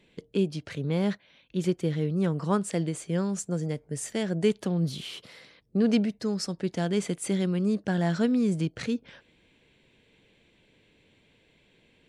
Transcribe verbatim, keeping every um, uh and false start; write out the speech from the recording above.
et du primaire. Ils étaient réunis en grande salle des séances dans une atmosphère détendue. Nous débutons sans plus tarder cette cérémonie par la remise des prix